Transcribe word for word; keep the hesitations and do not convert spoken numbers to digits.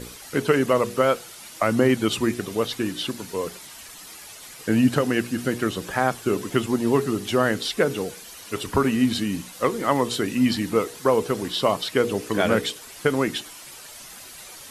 Let me tell you about a bet I made this week at the Westgate Superbook. And you tell me if you think there's a path to it, because when you look at the Giants' schedule, it's a pretty easy, I don't want to say easy, but relatively soft schedule for Got the it. next ten weeks.